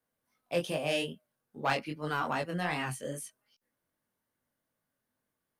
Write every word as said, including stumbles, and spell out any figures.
aka white people not wiping their asses.